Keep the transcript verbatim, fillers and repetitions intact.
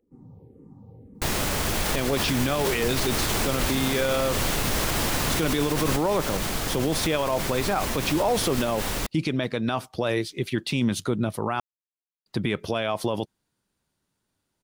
And what you know is it's going to be uh, it's going to be a little bit of a roller coaster. So we'll see how it all plays out. But you also know he can make enough plays if your team is good enough around to be a playoff level